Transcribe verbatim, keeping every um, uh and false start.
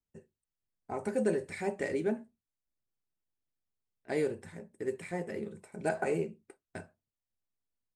اعتقد الاتحاد تقريبا. ايوه الاتحاد، الاتحاد، ايوه الاتحاد، لا عيب.